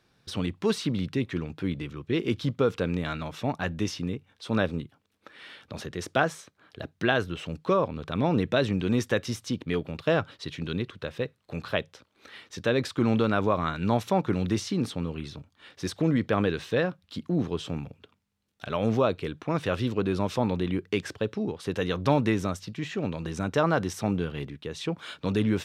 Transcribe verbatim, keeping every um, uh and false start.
Ce sont les possibilités que l'on peut y développer et qui peuvent amener un enfant à dessiner son avenir. Dans cet espace, la place de son corps, notamment, n'est pas une donnée statistique, mais au contraire, c'est une donnée tout à fait concrète. C'est avec ce que l'on donne à voir à un enfant que l'on dessine son horizon. C'est ce qu'on lui permet de faire qui ouvre son monde. Alors on voit à quel point faire vivre des enfants dans des lieux exprès pour, c'est-à-dire dans des institutions, dans des internats, des centres de rééducation, dans des lieux